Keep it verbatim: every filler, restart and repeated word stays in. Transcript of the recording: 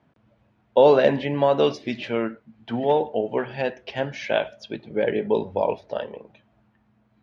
All engine models featured dual overhead camshafts with variable valve timing.